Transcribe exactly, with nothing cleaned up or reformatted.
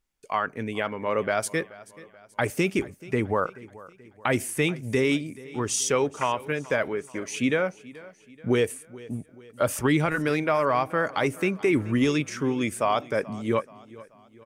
aren't in the Yamamoto basket. I think it, they were. I think they were so confident that with Yoshida, with a three hundred million dollars offer, I think they really truly thought that Yo